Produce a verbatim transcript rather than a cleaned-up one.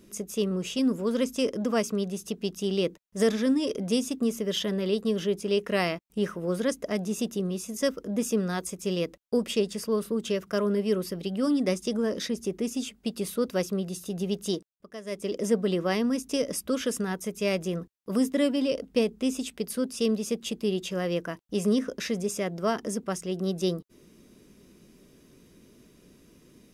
тридцать семь мужчин в возрасте до восьмидесяти пяти лет. Заражены десять несовершеннолетних жителей края. Их возраст от десяти месяцев до семнадцати лет. Общее число случаев коронавируса в регионе достигло шесть тысяч пятьсот восемьдесят девять. Показатель заболеваемости сто шестнадцать целых одна десятая. Выздоровели пять тысяч пятьсот семьдесят четыре человека, из них шестьдесят два за последний день.